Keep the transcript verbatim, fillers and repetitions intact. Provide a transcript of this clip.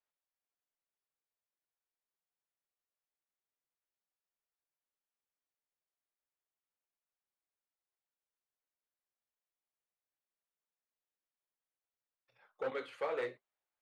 Como eu te falei